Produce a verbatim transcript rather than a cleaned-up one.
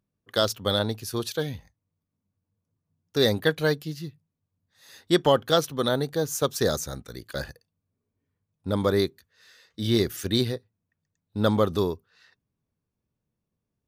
Podcast بنانے کی سوچ رہے ہیں تو اینکر ٹرائی کیجیے۔ یہ پوڈکاسٹ بنانے کا سب سے آسان طریقہ ہے۔ نمبر ایک، یہ فری ہے۔ نمبر دو،